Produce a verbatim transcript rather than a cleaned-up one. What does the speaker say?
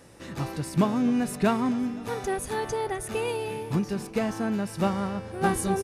Auf das Morgen, das kommt und das heute, das geht und das gestern, das war, was uns